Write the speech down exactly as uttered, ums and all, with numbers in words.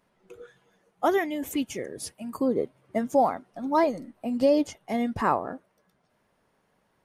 Other new features included Inform, Enlighten, Engage, and Empower.